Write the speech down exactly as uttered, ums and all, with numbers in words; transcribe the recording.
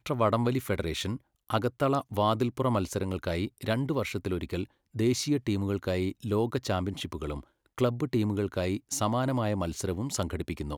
അന്താരാഷ്ട്ര വടംവലി ഫെഡറേഷൻ അകത്തള, വാതില്പ്പുറ മത്സരങ്ങൾക്കായി രണ്ട് വർഷത്തിലൊരിക്കൽ ദേശീയ ടീമുകൾക്കായി ലോക ചാമ്പ്യൻഷിപ്പുകളും ക്ലബ് ടീമുകൾക്കായി സമാനമായ മത്സരവും സംഘടിപ്പിക്കുന്നു.